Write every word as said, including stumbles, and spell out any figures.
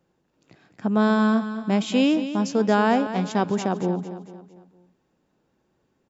Kamameshi, Masoor Dal, and Shabu Shabu.